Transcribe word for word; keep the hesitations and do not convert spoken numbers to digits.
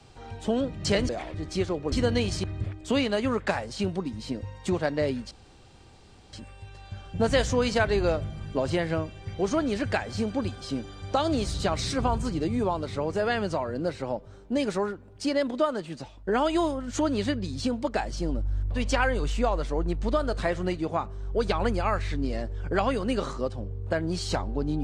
从前了就接受不了的内心，所以呢又是感性不理性纠缠在一起。那再说一下这个老先生，我说你是感性不理性，当你想释放自己的欲望的时候，在外面找人的时候，那个时候是接连不断的去找，然后又说你是理性不感性的，对家人有需要的时候，你不断的抬出那句话，我养了你二十年，然后有那个合同，但是你想过你女